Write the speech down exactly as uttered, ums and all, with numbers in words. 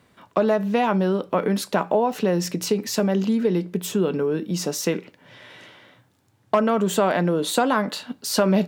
Og lad være med at ønske dig overfladiske ting, som alligevel ikke betyder noget i sig selv. Og når du så er nået så langt, som at